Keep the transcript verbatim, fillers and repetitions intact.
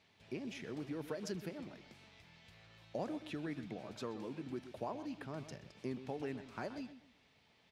and share with your friends and family. Auto-curated blogs are loaded with quality content and pull in highly